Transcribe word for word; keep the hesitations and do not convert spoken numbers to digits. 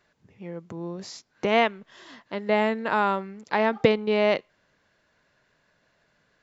Mee Rebus, damn, and then um Ayam Penyet.